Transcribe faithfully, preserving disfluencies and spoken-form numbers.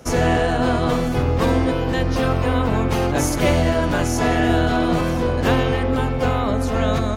Moment that you're gone, I scare myself.